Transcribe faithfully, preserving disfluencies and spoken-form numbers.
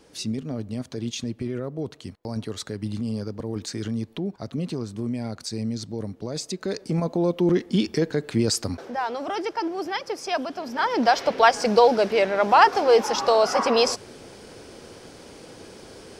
Всемирного дня вторичной переработки. Волонтерское объединение «Добровольцы Ирниту» отметилось двумя акциями: сбором пластика и макулатуры и эко-квестом. Да, ну вроде как бы, знаете, все об этом знают, да, что пластик долго перерабатывается, что с этим есть